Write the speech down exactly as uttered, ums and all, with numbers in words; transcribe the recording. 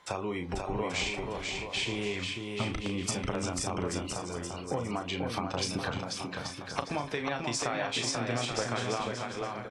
lui bucuroși și împliniți în prezența lui. O imagine fantastică. Acum am terminat Isaia și sentimentul pe care l-am